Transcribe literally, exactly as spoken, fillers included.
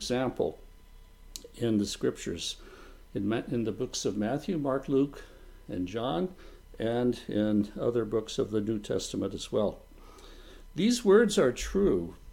example in the scriptures, in, Ma- in the books of Matthew, Mark, Luke, and John, and in other books of the New Testament as well. These words are true